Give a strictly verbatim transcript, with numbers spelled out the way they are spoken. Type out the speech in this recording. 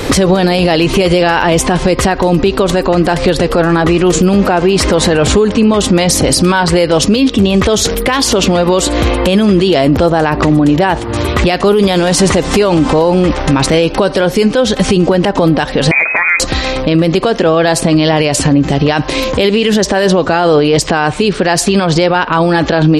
Nochebuena y Galicia llega a esta fecha con picos de contagios de coronavirus nunca vistos en los últimos meses. Más de dos mil quinientos casos nuevos en un día en toda la comunidad. Y A Coruña no es excepción, con más de cuatrocientos cincuenta contagios en veinticuatro horas en el área sanitaria. El virus está desbocado y esta cifra sí nos lleva a una transmisión